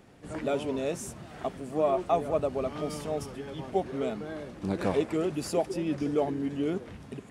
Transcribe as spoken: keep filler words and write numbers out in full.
la jeunesse à pouvoir avoir d'abord la conscience du hip-hop même. D'accord. Et que de sortir de leur milieu et de